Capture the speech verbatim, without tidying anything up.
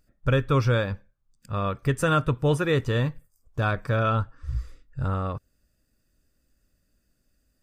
pretože keď sa na to pozriete, tak